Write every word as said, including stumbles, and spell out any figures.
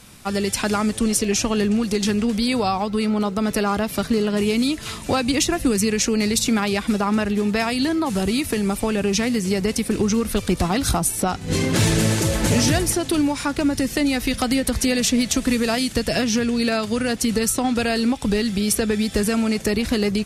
على الاتحاد العام التونسي للشغل المولدي الجندوبي وعضو منظمة الأعراف خليل الغرياني وبإشراف وزير الشؤون الاجتماعية أحمد عمار الينباعي للنظر في المفعول الرجعي للزيادات في الأجور في القطاع الخاص. جلسة المحاكمة الثانية في قضية اغتيال الشهيد شكري بالعيد تتأجل إلى غرة ديسمبر المقبل بسبب تزامن التاريخ الذي